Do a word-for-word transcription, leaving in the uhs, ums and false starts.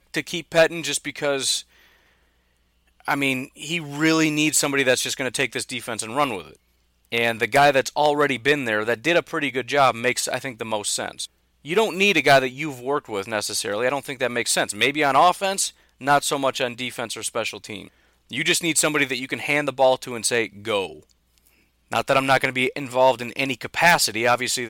to keep Pettine just because, I mean, he really needs somebody that's just going to take this defense and run with it. And the guy that's already been there, that did a pretty good job, makes, I think, the most sense. You don't need a guy that you've worked with necessarily. I don't think that makes sense. Maybe on offense, not so much on defense or special team. You just need somebody that you can hand the ball to and say, go. Not that I'm not going to be involved in any capacity. Obviously,